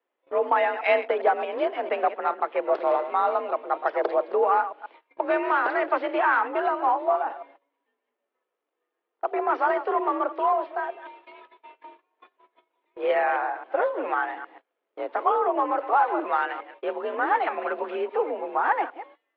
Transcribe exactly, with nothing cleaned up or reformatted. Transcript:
Rumah yang ente jaminin, ente nggak pernah pakai buat sholat malam, nggak pernah pakai buat doa. Bagaimana? Pasti diambil lah sama Allah lah. Tapi masalah itu rumah mertua Ustaz. Ya, terus gimana? Ya, tak kalau rumah mertua gimana? Ya bagaimana? Emang udah begitu, bagaimana?